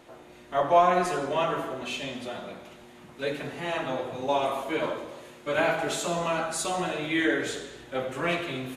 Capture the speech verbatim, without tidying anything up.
Our bodies are wonderful machines, aren't they? They can handle a lot of filth. But after so, much, so many years of drinking